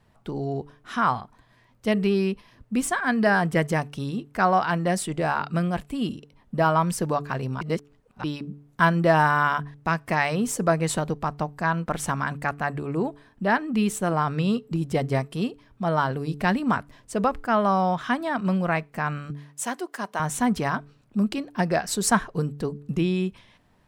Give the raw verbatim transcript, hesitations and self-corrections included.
satu hal. Jadi bisa Anda jajaki kalau Anda sudah mengerti dalam sebuah kalimat. Anda pakai sebagai suatu patokan persamaan kata dulu dan diselami, dijajaki melalui kalimat. Sebab kalau hanya menguraikan satu kata saja, mungkin agak susah untuk di